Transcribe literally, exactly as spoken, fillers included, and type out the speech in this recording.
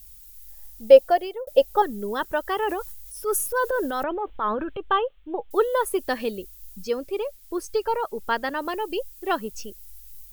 ବେକରିରୁ ଏକ ନୂଆ ପ୍ରକାରର ସୁସ୍ୱାଦୁ ନରମ ପାଉଁରୁଟି ପାଇ ମୁଁ ଉଲ୍ଲସିତ ହେଲି, ଯେଉଁଥିରେ ପୁଷ୍ଟିକର ଉପାଦାନମାନ ବି ରହିଛି।